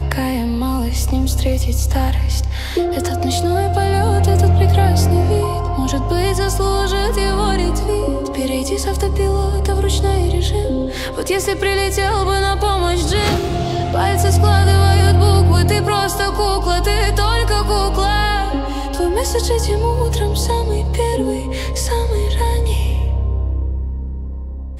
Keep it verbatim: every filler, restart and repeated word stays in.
Какая малость с ним встретить старость. Этот ночной полет, этот прекрасный вид, может быть, заслужит его ретвит. Перейти с автопилота в ручной режим. Вот если прилетел бы на помощь Джим. Пальцы складывают буквы, ты просто кукла, ты только кукла. Твой месседж этим утром самый первый, самый ранний.